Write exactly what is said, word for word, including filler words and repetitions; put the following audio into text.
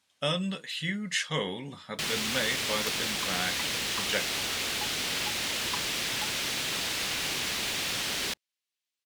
An huge hole had been made by the impact projectile.